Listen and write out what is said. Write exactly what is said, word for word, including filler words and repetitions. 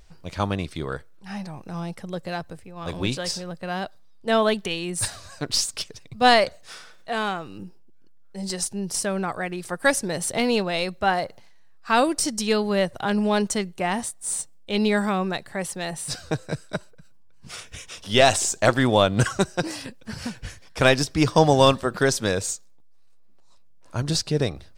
Like how many fewer? I don't know. I could look it up if you want. Like Would weeks? you like me to look it up? No, like days. I'm just kidding. But um, just so not ready for Christmas anyway. But how to deal with unwanted guests in your home at Christmas. Yes, everyone. Can I just be home alone for Christmas? I'm just kidding.